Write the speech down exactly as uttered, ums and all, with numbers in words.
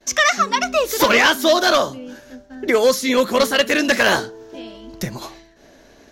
から離れていく。そりゃそうだろ。両親を殺されてるんだから。でも